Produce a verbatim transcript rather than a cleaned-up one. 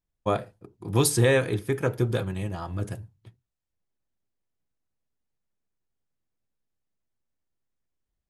بص، هي الفكرة بتبدأ من هنا عامة.